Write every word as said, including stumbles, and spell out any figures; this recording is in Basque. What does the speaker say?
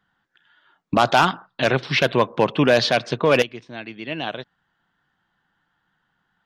Bata, errefuxiatuak portura ez sartzeko eraikitzen ari diren harrezkero.